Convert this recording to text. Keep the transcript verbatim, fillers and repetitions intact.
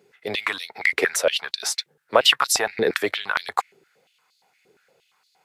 in den Gelenken gekennzeichnet ist. Manche Patienten entwickeln eine